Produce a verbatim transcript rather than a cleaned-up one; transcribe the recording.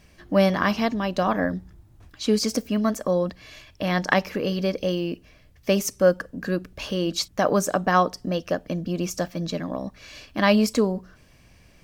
When I had my daughter, she was just a few months old, and I created a Facebook group page that was about makeup and beauty stuff in general. And I used to